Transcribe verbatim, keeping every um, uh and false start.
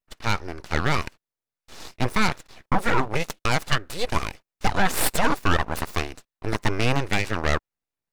happened in Iran. In fact, over a week after D-Day, Hitler still threw up with a feint and that the main invasion road